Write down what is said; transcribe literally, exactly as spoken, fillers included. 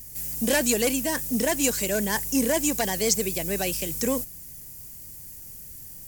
Radio Lérida, Radio Gerona y Radio Panadés de Villanueva y Geltrú